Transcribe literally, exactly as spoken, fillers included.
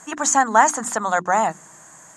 fifty percent less than similar brands.